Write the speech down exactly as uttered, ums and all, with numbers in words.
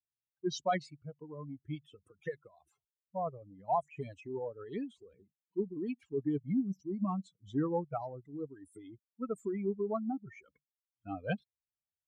the spicy pepperoni pizza for kickoff. But on the off chance your order is late, Uber Eats will give you three months zero dollar delivery fee with a free Uber One membership. Now that's